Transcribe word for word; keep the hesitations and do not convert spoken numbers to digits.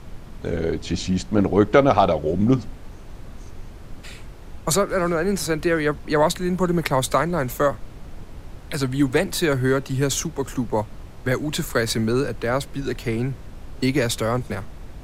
øh, til sidst. Men rygterne har der rumlet. Og så er der noget andet interessant. Det er, jeg, jeg var også lidt inde på det med Claus Steinlein før. Altså, vi er jo vant til at høre de her superklubber være utilfredse med, at deres bid af kagen ikke er større, end den er.